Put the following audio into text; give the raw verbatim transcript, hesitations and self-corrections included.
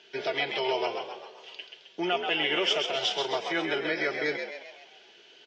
calentamiento global, una peligrosa transformación del medio ambiente